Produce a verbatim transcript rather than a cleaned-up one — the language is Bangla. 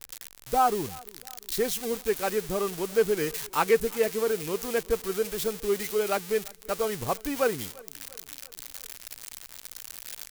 দারুণ! শেষ মুহূর্তে কাজের ধরন বদলে ফেলে আগে থেকে একেবারে নতুন একটা প্রেজেন্টেশন তৈরি করে রাখবেন, তা তো আমি ভাবতেই পারিনি।